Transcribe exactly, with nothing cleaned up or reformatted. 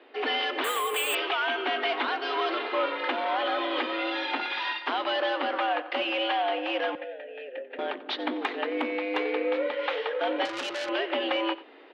அவரவர் வாழ்க்கையில் ஆயிரம் மாற்றங்கள் அந்த நினைவுகளின்